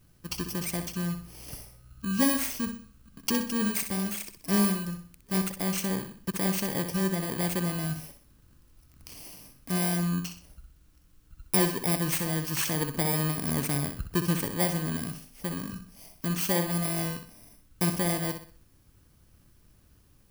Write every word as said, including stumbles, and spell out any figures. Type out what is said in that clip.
Peter said to me, yes, he did do his best, and that effort, but the effort occurred at eleven enough. And as Adam said, I just started banging as that, because it wasn't enough for me. And so then I, after I